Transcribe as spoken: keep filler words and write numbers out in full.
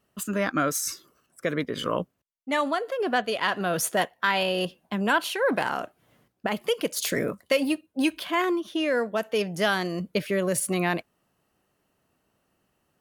Listen to the Atmos. It's got to be digital. Now, one thing about the Atmos that I am not sure about, but I think it's true, that you you can hear what they've done if you're listening on